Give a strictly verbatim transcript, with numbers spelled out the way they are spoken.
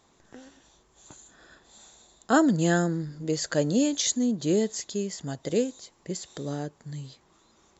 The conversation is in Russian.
ам ням бесконечный детский смотреть бесплатный